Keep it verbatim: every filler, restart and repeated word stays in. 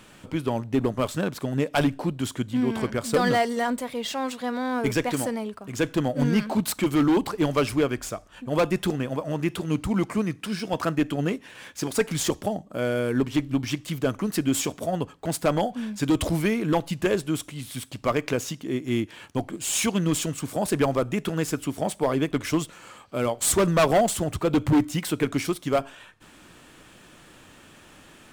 plus dans le développement personnel, parce qu'on est à l'écoute de ce que dit mmh, l'autre personne. Dans la, l'inter-échange vraiment euh, Exactement. personnel. Quoi. Exactement. On mmh. écoute ce que veut l'autre et on va jouer avec ça. Et on va détourner. On, va, on détourne tout. Le clown est toujours en train de détourner. C'est pour ça qu'il surprend. Euh, l'objectif, l'objectif d'un clown, c'est de surprendre constamment. Mmh. C'est de trouver l'antithèse de ce qui, de ce qui paraît classique. Et, et donc, sur une notion de souffrance, eh bien, on va détourner cette souffrance pour arriver à quelque chose, alors, soit de marrant, soit en tout cas de poétique, soit quelque chose qui va...